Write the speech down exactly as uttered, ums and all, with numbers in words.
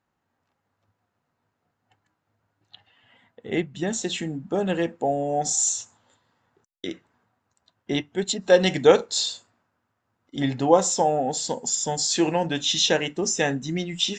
Eh bien, c'est une bonne réponse. Et, et petite anecdote, il doit son, son, son surnom de Chicharito, c'est un diminutif